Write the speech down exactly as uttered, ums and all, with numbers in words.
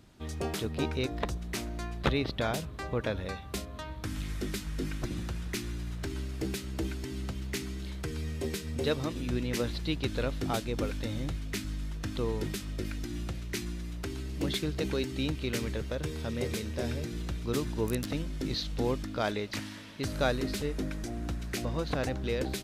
जो कि एक थ्री स्टार होटल है। जब हम यूनिवर्सिटी की तरफ आगे बढ़ते हैं तो मुश्किल से कोई तीन किलोमीटर पर हमें मिलता है गुरु गोविंद सिंह स्पोर्ट कॉलेज। इस कॉलेज से बहुत सारे प्लेयर्स